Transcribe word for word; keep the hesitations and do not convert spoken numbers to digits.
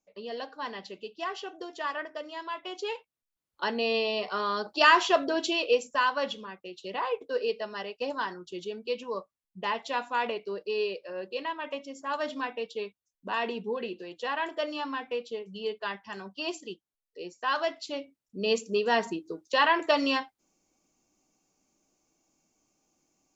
અહીંયા લખવાના છે કે કયા શબ્દો ચારણ કન્યા માટે છે અને કયા શબ્દો છે એ સાવજ માટે છે, રાઈટ? તો એ તમારે કહેવાનું છે. જેમ કે જુઓ, ડાચા ફાડે તો એ કેના માટે છે? સાવજ માટે છે. બાળી ભોળી તો એ ચારણ કન્યા માટે છે. ગીર કાંઠાનો કેસરી તો એ સાવજ છે. નેસ નિવાસી તો ચારણ કન્યા.